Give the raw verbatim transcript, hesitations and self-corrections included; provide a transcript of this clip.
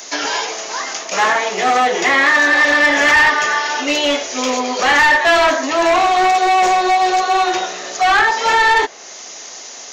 Sayonara, mitsubatos no.